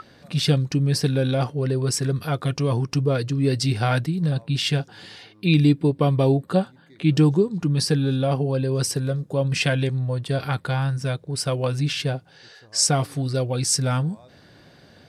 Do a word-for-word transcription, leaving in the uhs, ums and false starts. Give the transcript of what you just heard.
kisha mtume salallahu alaihi wasallam akatoa hutuba juu ya jihadi, na kisha ilipopambauka kidogo mtume salallahu alaihi wasallam kwa mshale mmoja akaanza kusawazisha safu za waislamu.